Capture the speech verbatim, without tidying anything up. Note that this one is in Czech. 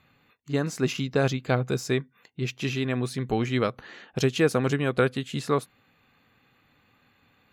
jen slyšíte a říkáte si, ještě, že ji nemusím používat. Řeč je samozřejmě o tratě číslo